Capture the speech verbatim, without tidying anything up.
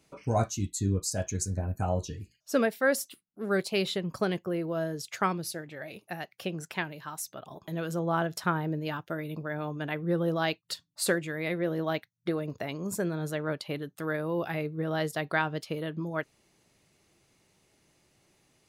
brought you to obstetrics and gynecology? So my first rotation clinically was trauma surgery at Kings County Hospital. And it was a lot of time in the operating room. And I really liked surgery. I really liked doing things. And then as I rotated through, I realized I gravitated more